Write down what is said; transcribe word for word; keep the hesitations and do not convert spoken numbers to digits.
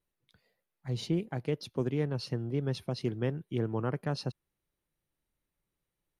Així aquests podrien ascendir més fàcilment i el monarca s'asseuria.